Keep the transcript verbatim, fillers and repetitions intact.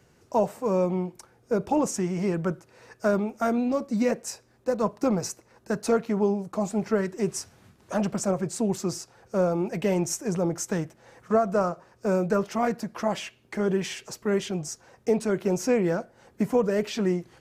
of um, uh, policy here, but um, I'm not yet that optimist that Turkey will concentrate its one hundred percent of its sources um, against Islamic State. Rather, uh, they'll try to crush Kurdish aspirations in Turkey and Syria before they actually